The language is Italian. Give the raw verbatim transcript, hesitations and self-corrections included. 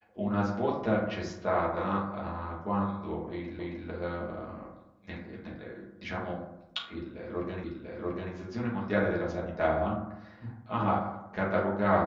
Una svolta c'è stata, uh, quando il, il, uh, nel- nel- diciamo, il- l'organi- l'Organizzazione Mondiale della Sanità ha catalogato